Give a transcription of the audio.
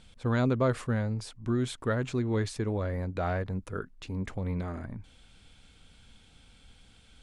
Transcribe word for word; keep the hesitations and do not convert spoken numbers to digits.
Surrounded by friends, Bruce gradually wasted away and died in thirteen twenty-nine.